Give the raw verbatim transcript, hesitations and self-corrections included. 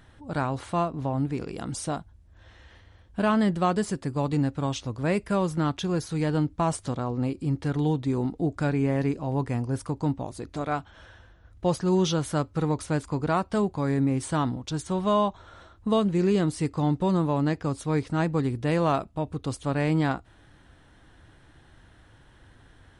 Ralfa von Williamsa. Rane dvadesete godine prošlog veka označile su jedan pastoralni interludijum u karijeri ovog engleskog kompozitora. Posle užasa Prvog svetskog rata, u kojem je i sam učestvovao, von Williams je komponovao neka od svojih najboljih dela, poput ostvarenja